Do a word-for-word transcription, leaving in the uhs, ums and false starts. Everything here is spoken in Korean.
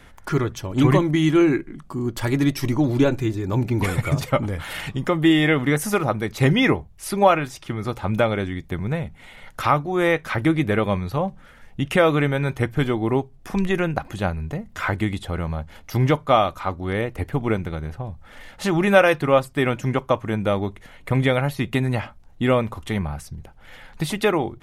그렇죠. 인건비를 그 자기들이 줄이고 우리한테 이제 넘긴 거니까. 그렇죠. 네. 인건비를 우리가 스스로 담당, 재미로 승화를 시키면서 담당을 해주기 때문에 가구의 가격이 내려가면서 이케아 그러면은 대표적으로 품질은 나쁘지 않은데 가격이 저렴한 중저가 가구의 대표 브랜드가 돼서 사실 우리나라에 들어왔을 때 이런 중저가 브랜드하고 경쟁을 할 수 있겠느냐 이런 걱정이 많았습니다. 근데 실제로